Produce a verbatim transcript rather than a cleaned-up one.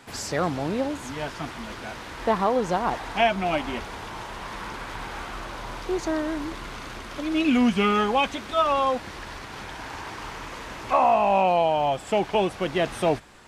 Ceremonials? Yeah, something like that. The hell is that? I have no idea. Loser. What do you mean loser? Watch it go. Oh, so close, but yet so